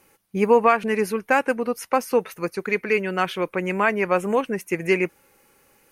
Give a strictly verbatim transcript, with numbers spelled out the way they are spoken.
Его важные результаты будут способствовать укреплению нашего понимания возможностей в деле